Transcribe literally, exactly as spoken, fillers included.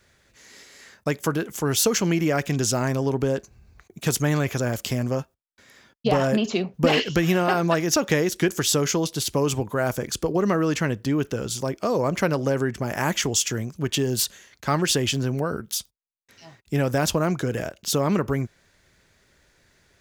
like for, for social media, I can design a little bit because mainly because I have Canva. Yeah, but, me too. but, but you know, I'm like, it's okay. It's good for social, it's disposable graphics. But what am I really trying to do with those? It's like, oh, I'm trying to leverage my actual strength, which is conversations and words. Yeah. You know, that's what I'm good at. So I'm going to bring